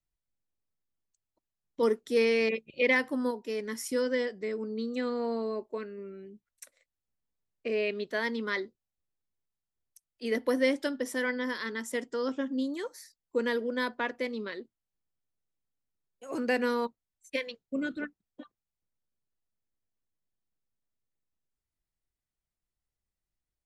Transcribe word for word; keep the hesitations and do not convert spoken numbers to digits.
porque era como que nació de, de un niño con eh, mitad animal. Y después de esto empezaron a, a nacer todos los niños con alguna parte animal. Onda no hacía ningún otro.